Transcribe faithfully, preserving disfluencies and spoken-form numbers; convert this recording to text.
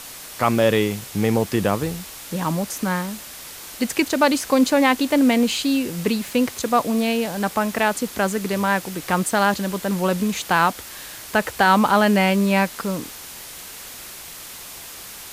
kamery mimo ty davy? Já moc ne. Vždycky třeba, když skončil nějaký ten menší briefing třeba u něj na Pankráci v Praze, kde má jakoby kancelář nebo ten volební štáb, tak tam ale ne nějak